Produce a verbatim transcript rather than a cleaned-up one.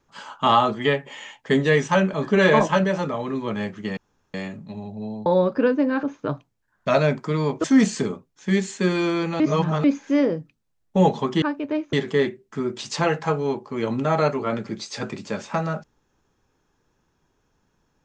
아, 그게 굉장히 삶, 어, 그래, 어, 삶에서 나오는 거네, 그게. 어, 어, 그런 생각했어. 나는, 그리고 스위스. 스위스는 스위스, 너만, 스위스 어, 거기 하기도 했어. 이렇게 그 기차를 타고 그 옆 나라로 가는 그 기차들 있잖아. 산,